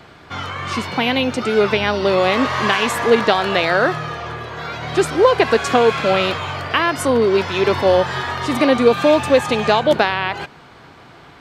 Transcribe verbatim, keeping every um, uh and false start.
She's planning to do a Van Leeuwen. Nicely done there. Just look at the toe point. Absolutely beautiful. She's going to do a full twisting double back.